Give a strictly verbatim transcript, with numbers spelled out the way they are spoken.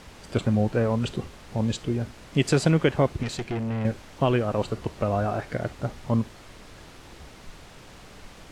jos ne muut ei onnistu. onnistu. Ja itse asiassa Nugget Hopkinsikin niin aliarvostettu pelaaja ehkä, että on